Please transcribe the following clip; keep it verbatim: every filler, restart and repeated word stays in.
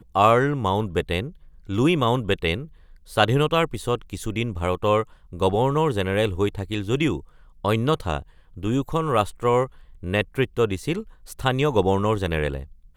Earl Mountbatten, Louis Mountbatten স্বাধীনতাৰ পিছত কিছুদিন ভাৰতৰ গৱৰ্ণৰ জেনেৰেল হৈ থাকিল যদিও অন্যথা দুয়োখন ৰাষ্ট্ৰৰ নেতৃত্ব দিছিল স্থানীয় গৱৰ্ণৰ জেনেৰেলে।